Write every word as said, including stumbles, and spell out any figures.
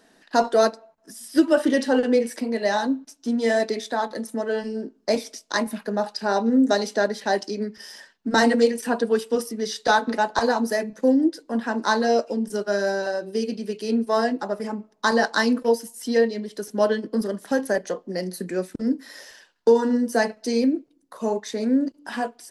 Habe dort super viele tolle Mädels kennengelernt, die mir den Start ins Modeln echt einfach gemacht haben, weil ich dadurch halt eben meine Mädels hatte, wo ich wusste, wir starten gerade alle am selben Punkt und haben alle unsere Wege, die wir gehen wollen, aber wir haben alle ein großes Ziel, nämlich das Modeln unseren Vollzeitjob nennen zu dürfen. Und seitdem Coaching hat